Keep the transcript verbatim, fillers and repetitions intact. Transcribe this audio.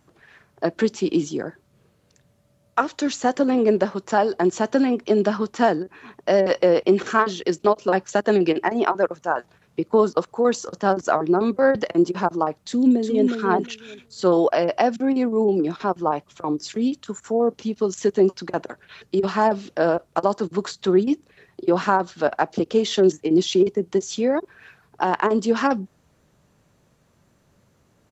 uh, pretty easier. After settling in the hotel, and settling in the hotel uh, uh, in Hajj is not like settling in any other hotel, because of course hotels are numbered and you have like two million Hajj. So uh, every room you have like from three to four people sitting together. You have uh, a lot of books to read. You have uh, applications initiated this year, uh, and you have